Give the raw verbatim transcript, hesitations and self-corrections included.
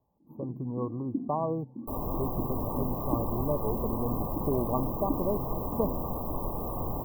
seventeen-year-old Lewis Barry reached the inside level, but he ended four one Saturday.